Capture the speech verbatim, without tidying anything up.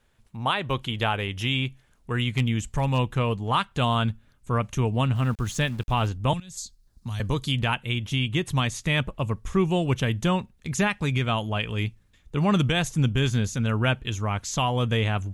my bookie dot a g, where you can use promo code LOCKEDON for up to a one hundred percent deposit bonus. my bookie dot a g gets my stamp of approval, which I don't exactly give out lightly. They're one of the best in the business, and their rep is rock solid. They have